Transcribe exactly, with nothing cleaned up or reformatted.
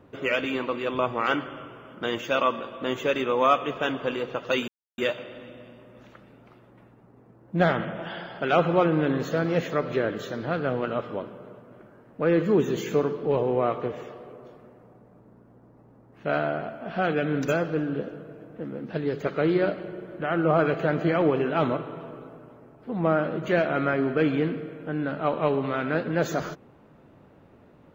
علي رضي الله عنه من شرب, من شرب واقفا فليتقيأ. نعم، الأفضل أن الإنسان يشرب جالسا، هذا هو الأفضل، ويجوز الشرب وهو واقف، فهذا من باب فليتقيأ، لعله هذا كان في أول الأمر، ثم جاء ما يبين أن أو, أو ما نسخ